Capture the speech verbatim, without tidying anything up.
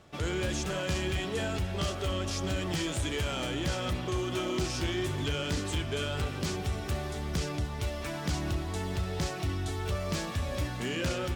Вечно или нет, но точно не зря я буду жить для тебя. Я